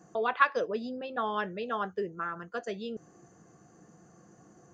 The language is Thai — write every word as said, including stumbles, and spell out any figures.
เพราะว่าถ้าเกิดว่ายิ่งไม่นอนไม่นอนตื่นมามันก็จะยิ่ง